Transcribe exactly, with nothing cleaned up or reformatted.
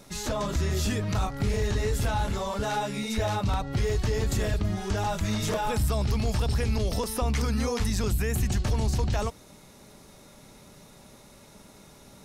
J'ai m'a pris les anneaux, la ria m'a pété, viens pour la vie. Je présente de mon vrai prénom, Rosantonio Di José, si tu prononces au calon.